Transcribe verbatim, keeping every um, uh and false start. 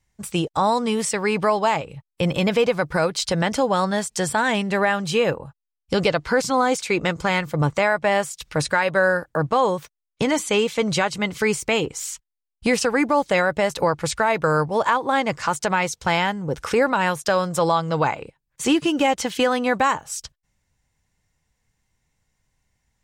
It's the all-new Cerebral Way, an innovative approach to mental wellness designed around you. You'll get a personalized treatment plan from a therapist, prescriber, or both in a safe and judgment-free space. Your Cerebral therapist or prescriber will outline a customized plan with clear milestones along the way, so you can get to feeling your best.